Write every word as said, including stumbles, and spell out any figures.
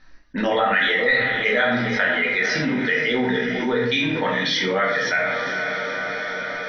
Nolanahi ere, erabiltzaileek ezin dute euren buruekin konexioak ezarri.